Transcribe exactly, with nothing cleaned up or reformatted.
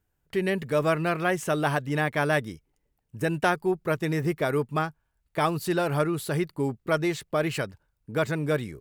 Lieutenant गभर्नरलाई सल्लाह दिनाका लागि जनताको प्रतिनिधिका रूपमा काउन्सिलरहरू सहितको प्रदेश परिषद गठन गरियो।